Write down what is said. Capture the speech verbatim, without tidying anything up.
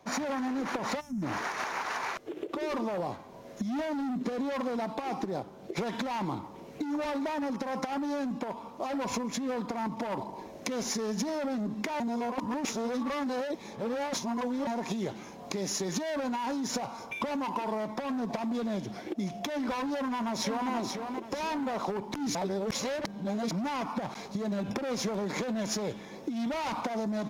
hicieron en estos años. Córdoba y el interior de la patria reclaman igualdad en el tratamiento a los subsidios del transporte, que se lleven carne de los rusos de energía, que se lleven a I S A como corresponde también ellos, y que el gobierno nacional ponga justicia en el nafta y en el precio del G N C, y basta de meter